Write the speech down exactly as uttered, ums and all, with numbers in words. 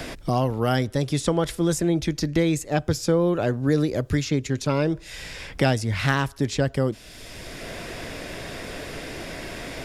All right. Thank you so much for listening to today's episode. I really appreciate your time. Guys, you have to check out